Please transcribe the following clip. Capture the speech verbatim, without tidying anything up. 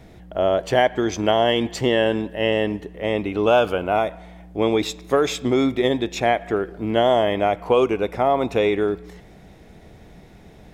uh, chapters nine, ten, and and eleven. I, when we first moved into chapter nine, I quoted a commentator